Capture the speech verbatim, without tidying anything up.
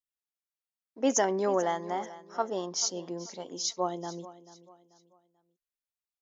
Bizony jó lenne, ha vénségünkre is volna mit.